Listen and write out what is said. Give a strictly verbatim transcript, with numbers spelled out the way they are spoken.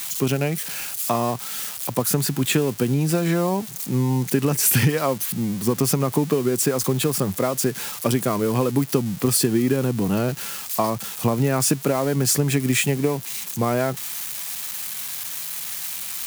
spořených a A pak jsem si půjčil peníze, že jo, tyhle ty a za to jsem nakoupil věci a skončil jsem v práci a říkám, jo, hele, buď to prostě vyjde, nebo ne. A hlavně já si právě myslím, že když někdo má jak